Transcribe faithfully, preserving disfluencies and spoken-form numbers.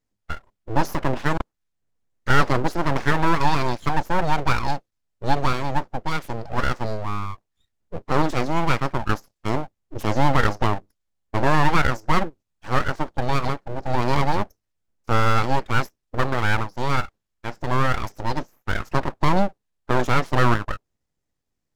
بص كان حاول اه كان بص كان بيحاول هو ايه يعني يخلي ثور يرجع ايه يرجع يعني ضغطه كده عشان يوقف ال هم مش عايزين يرجع كوكب اصلا فاهم مش عايزين يرجع اسجارد فهو رجع اسجارد هوقف كلها على الكميات المعينة ديت فهي كانت عايز تدمر العالم فهي عرفت ان هو استبعدت في كوكب تاني فهو مش عارف يروح بقى